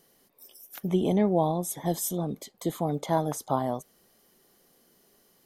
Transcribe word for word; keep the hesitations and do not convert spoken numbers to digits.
The inner walls have slumped to form talus piles.